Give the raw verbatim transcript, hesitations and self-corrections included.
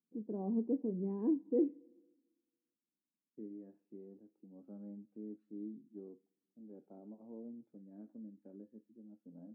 tu trabajo que soñaste. Sí, así es, lastimosamente, sí, yo cuando ya estaba más joven soñaba con entrar al Ejército Nacional.